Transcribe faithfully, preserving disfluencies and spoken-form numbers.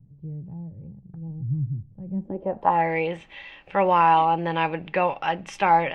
Dear Diary at the beginning. So I guess I kept diaries for a while, and then I would go, I'd start